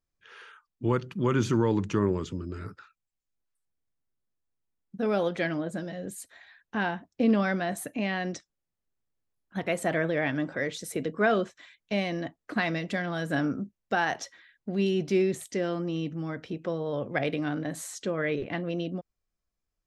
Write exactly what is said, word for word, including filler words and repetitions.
What what is the role of journalism in that? The role of journalism is uh, enormous. And like I said earlier, I'm encouraged to see the growth in climate journalism, but we do still need more people writing on this story, and we need more